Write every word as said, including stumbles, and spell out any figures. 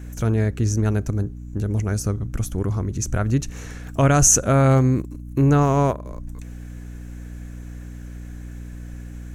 w stronie jakieś zmiany, to będzie można je sobie po prostu uruchomić i sprawdzić. Oraz um, no